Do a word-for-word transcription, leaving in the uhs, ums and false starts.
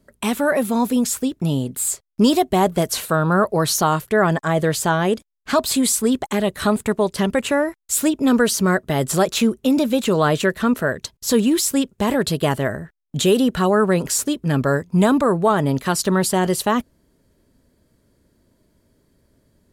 ever-evolving sleep needs. Need a bed that's firmer or softer on either side? Helps you sleep at a comfortable temperature? Sleep Number Smart Beds let you individualize your comfort, so you sleep better together. J D Power ranks Sleep Number number one in customer satisfaction.